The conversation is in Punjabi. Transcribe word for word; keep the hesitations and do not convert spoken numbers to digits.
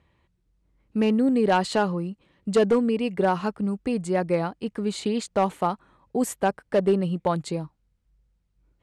ਮੈਨੂੰ ਨਿਰਾਸ਼ਾ ਹੋਈ ਜਦੋਂ ਮੇਰੇ ਗ੍ਰਾਹਕ ਨੂੰ ਭੇਜਿਆ ਗਿਆ ਇੱਕ ਵਿਸ਼ੇਸ਼ ਤੋਹਫ਼ਾ ਉਸ ਤੱਕ ਕਦੇ ਨਹੀਂ ਪਹੁੰਚਿਆ।